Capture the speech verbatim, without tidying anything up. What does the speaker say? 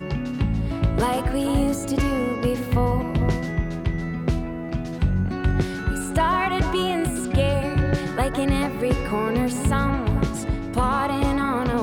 like we used to do before. We started being scared, like in every corner someone's plotting on a